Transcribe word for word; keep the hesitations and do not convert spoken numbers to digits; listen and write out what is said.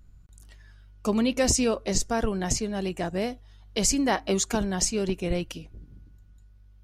Komunikazio esparru nazionalik gabe ezin da euskal naziorik eraiki.